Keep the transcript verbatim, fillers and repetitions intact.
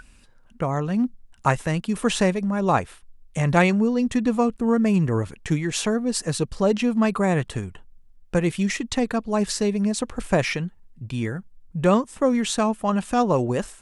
Darling, I thank you for saving my life, and I am willing to devote the remainder of it to your service as a pledge of my gratitude. But if you should take up life-saving as a profession, dear, don't throw yourself on a fellow with